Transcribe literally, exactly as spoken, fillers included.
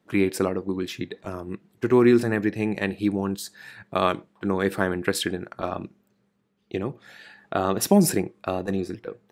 creates a lot of Google Sheet um, tutorials and everything, and he wants uh, to know if I'm interested in um, you know uh, sponsoring uh, the newsletter.